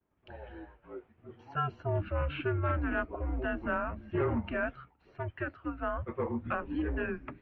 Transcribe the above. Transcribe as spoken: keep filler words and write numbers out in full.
cinq cent vingt chemin de la Combe d'Azard, zéro quatre, cent quatre-vingts à Villeneuve